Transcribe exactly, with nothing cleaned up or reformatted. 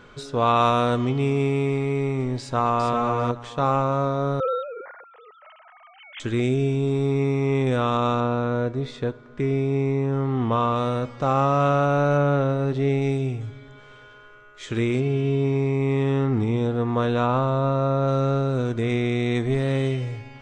स्वामिनी साक्षात् श्री आदिशक्ति माताजी श्री निर्मला देव्यै